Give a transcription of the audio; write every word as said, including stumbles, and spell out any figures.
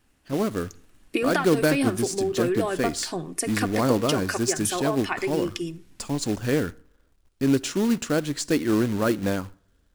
However, I'd go back with this dejected face, these wild eyes, this disheveled collar, tousled hair, in the truly tragic state you're in right now.